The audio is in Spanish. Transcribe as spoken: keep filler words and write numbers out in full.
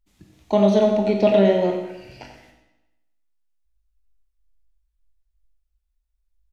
conocer un poquito alrededor.